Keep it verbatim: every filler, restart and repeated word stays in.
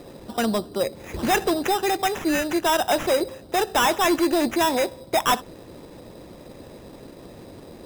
आपण बघतोय. जर तुमच्याकडे पण सीएनजी कार असेल तर काय काळजी घ्यायची आहे ते